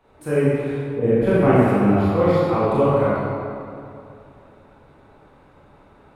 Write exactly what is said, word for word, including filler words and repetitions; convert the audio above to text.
Przed Państwem nasz gość, autorka